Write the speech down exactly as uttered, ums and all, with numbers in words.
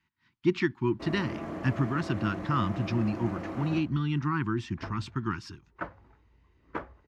Get your quote today at Progressive dot com to join the over twenty-eight million drivers who trust Progressive.